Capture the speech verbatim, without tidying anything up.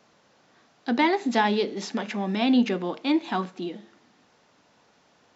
A balanced diet is much more manageable and healthier.